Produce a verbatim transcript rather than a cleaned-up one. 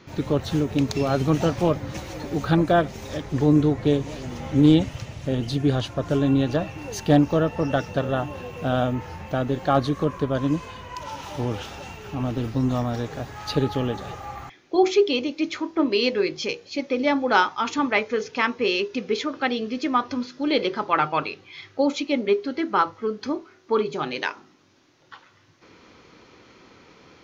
করছিল, কিন্তু আধ ঘন্টার পর ওখানকার এক বন্ধুকে নিয়ে জিবি হাসপাতালে নিয়ে যায়। স্ক্যান করার পর ডাক্তাররা তাদের কাজই করতে পারেনি, ওর আমাদের বন্ধু আমাদের ছেড়ে চলে যায়। কৌশিকের একটি ছোট্ট মেয়ে রয়েছে। সে তেলিয়ামুড়া আসাম রাইফেলস ক্যাম্পে একটি বেসরকারি ইংরেজি মাধ্যম স্কুলে লেখাপড়া করে। কৌশিকের মৃত্যুতে বাকরুদ্ধ পরিজনেরা।